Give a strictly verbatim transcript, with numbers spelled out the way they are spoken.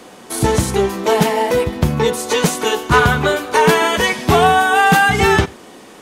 Systematic, it's just that I'm an